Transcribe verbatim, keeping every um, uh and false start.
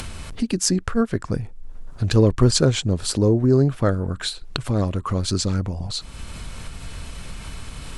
He could see perfectly, until a procession of slow-wheeling fireworks defiled across his eyeballs.